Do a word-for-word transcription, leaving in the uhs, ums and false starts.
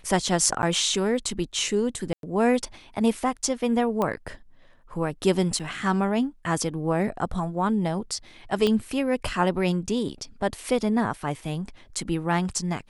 such as are sure to be true to their word and effective in their work, who are given to hammering, as it were, upon one note, of inferior caliber indeed, but fit enough, I think, to be ranked next.